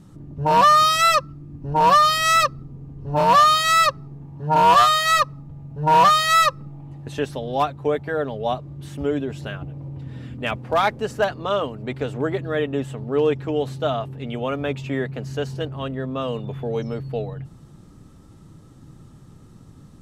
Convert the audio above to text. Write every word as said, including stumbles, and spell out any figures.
It's just a lot quicker and a lot smoother sounding. Now practice that moan, because we're getting ready to do some really cool stuff, and you want to make sure you're consistent on your moan before we move forward.